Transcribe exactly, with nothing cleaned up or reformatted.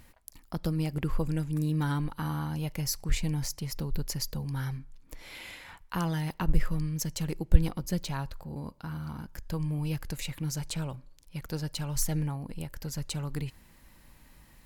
o tom, jak duchovno vnímám a jaké zkušenosti s touto cestou mám. Ale abychom začali úplně od začátku a k tomu, jak to všechno začalo. Jak to začalo se mnou, jak to začalo, když